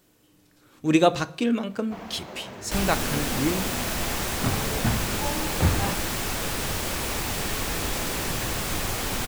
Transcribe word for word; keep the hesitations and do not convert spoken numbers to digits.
우리가 바뀔 만큼 깊이 생각하는 이유.